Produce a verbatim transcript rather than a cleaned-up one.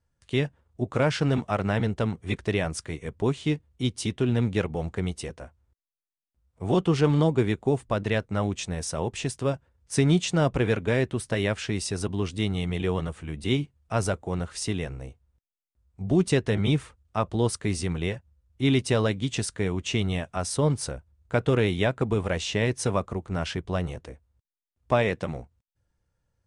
украшенным орнаментом викторианской эпохи и титульным гербом комитета. Вот уже много веков подряд научное сообщество цинично опровергает устоявшиеся заблуждения миллионов людей о законах Вселенной. Будь это миф о плоской Земле или теологическое учение о Солнце, которое якобы вращается вокруг нашей планеты. Поэтому